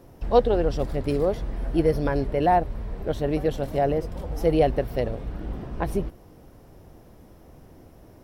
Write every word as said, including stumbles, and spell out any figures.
otro de los objetivos, y desmantelar los servicios sociales sería el tercero. Así